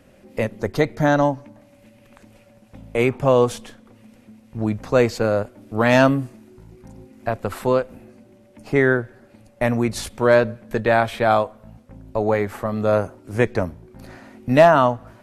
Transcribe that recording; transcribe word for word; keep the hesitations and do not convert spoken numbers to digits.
At the kick panel, A post, we'd place a ram at the foot here, and we'd spread the dash out away from the victim. Now,